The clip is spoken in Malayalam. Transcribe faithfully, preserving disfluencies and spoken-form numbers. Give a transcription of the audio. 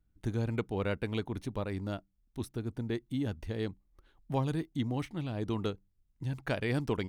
എഴുത്തുകാരന്റെ പോരാട്ടങ്ങളെക്കുറിച്ച് പറയുന്ന പുസ്തകത്തിന്റെ ഈ അധ്യായം വളരെ ഇമോഷണൽ ആയതോണ്ട് ഞാൻ കരയാൻ തുടങ്ങി.